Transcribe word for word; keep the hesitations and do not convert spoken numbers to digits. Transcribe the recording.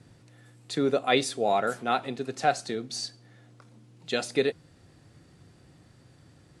to the ice water, not into the test tubes. Just get it